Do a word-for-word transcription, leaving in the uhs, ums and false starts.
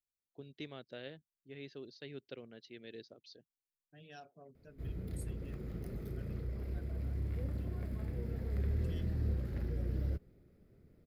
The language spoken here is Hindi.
कुंती माता है। यही सो- सही उत्तर होना चाहिए मेरे हिसाब से। नहीं, आपका उत्तर बिल्कुल सही है। कुंती माता का नाम कुंती है। ठीक है।